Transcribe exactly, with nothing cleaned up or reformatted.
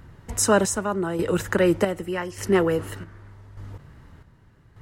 Eto ar y safonau wrth greu deddf iaith newydd.